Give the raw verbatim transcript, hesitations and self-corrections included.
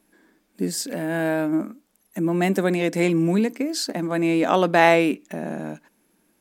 Dus uh, en momenten wanneer het heel moeilijk is en wanneer je allebei uh,